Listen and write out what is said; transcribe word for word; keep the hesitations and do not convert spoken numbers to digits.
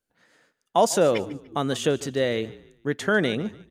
Also on the show today, returning